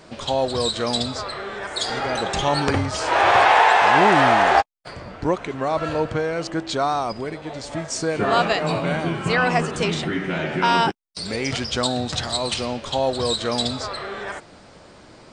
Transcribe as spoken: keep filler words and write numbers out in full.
Caldwell Jones. They got the Plumleys. Ooh. Brooke and Robin Lopez, good job. Way to get his feet set. Love it. Oh, zero hesitation. Uh, Major Jones, Charles Jones, Caldwell Jones.